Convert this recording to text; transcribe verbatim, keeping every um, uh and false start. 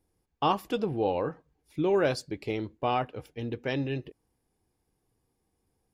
After the war, Flores became part of independent